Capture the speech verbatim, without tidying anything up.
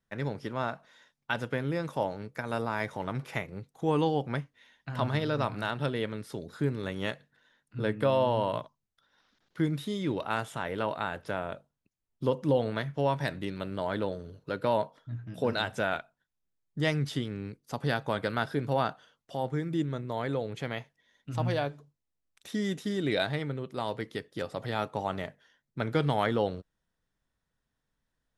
อันนี้ผมคิดว่าอาจจะเป็นเรื่องของการละลายของน้ำแข็งขั้วโลกไหมอ่ทำให้ระดับาน้ำทะเลมันสูงขึ้นอะไรเงี้ยอืแล้วก็มพื้นที่อยู่อาศัยเราอาจจะลดลงไหมเพราะว่าแผ่นดินมันน้อยลงแล้วก็อืมอืมอืมคนอาจจะแย่งชิงทรัพยากรกันมากขึ้นเพราะว่าพอพื้นดินมันน้อยลงใช่ไหมอืมทรัพยากที่ที่เหลือให้มนุษย์เราไปเก็บเกี่ยวทรัพยากรเนี่ยมันก็น้อยลง